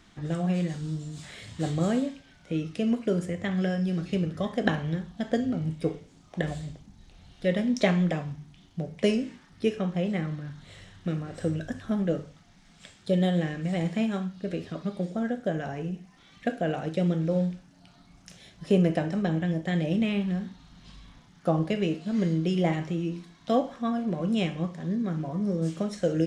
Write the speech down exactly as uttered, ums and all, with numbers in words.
lâu hay là làm mới á, thì cái mức lương sẽ tăng lên, nhưng mà khi mình có cái bằng á, nó tính bằng chục đồng cho đến trăm đồng một tiếng, chứ không thể nào mà mà mà thường là ít hơn được. Cho nên là mấy bạn thấy không, cái việc học nó cũng có rất là lợi, rất là lợi cho mình luôn. Khi mình cầm tấm bằng ra người ta nể nang nữa. Còn cái việc đó mình đi làm thì tốt thôi, mỗi nhà mỗi cảnh mà mỗi người có sự lựa